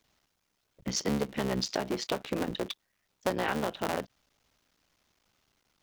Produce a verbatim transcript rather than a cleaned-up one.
As independent studies documented, the Neanderthal